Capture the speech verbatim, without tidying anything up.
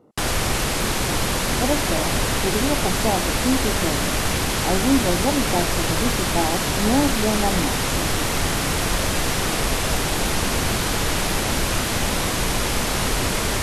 Per això, podria passar que fins i tot alguns dels habitatges edificats no es veuen en marxa.